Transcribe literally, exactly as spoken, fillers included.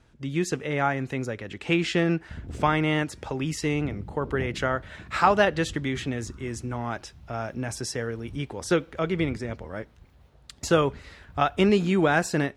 the use of A I in things like education, finance, policing, and corporate H R, how that distribution is is not uh, necessarily equal. So I'll give you an example, right? So uh, in the U S, and it,